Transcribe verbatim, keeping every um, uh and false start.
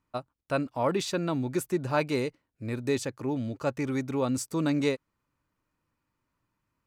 ತನ್ ಆಡಿಷನ್ನ ಮುಗಿಸ್ತಿದ್ಹಾಗೇ ನಿರ್ದೇಶಕ್ರು ಮುಖ ತಿರುವಿದ್ರು ಅನ್ಸ್ತು ನಂಗೆ.